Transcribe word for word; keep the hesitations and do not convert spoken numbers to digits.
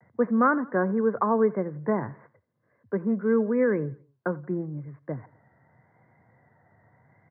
With Monica, he was always at his best, but he grew weary of being at his best.